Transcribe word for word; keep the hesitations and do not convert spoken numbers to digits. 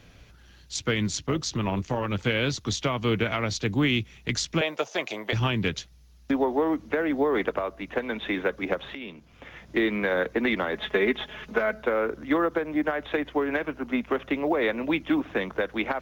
Spain's spokesman on foreign affairs, Gustavo de Aristegui, explained the thinking behind it. We were wor very worried about the tendencies that we have seen in uh, in the United States, that uh, Europe and the United States were inevitably drifting away. And we do think that we have